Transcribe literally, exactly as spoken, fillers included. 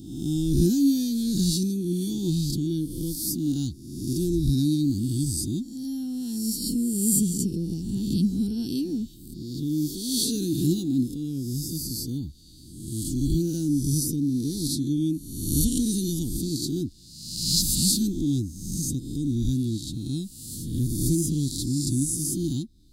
시간 동안 탔었던 일반 열차, 그래도 고생스러웠지만 재밌었습니다.